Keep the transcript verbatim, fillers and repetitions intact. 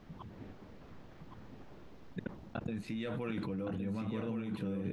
La sencilla por el color, yo me acuerdo mucho de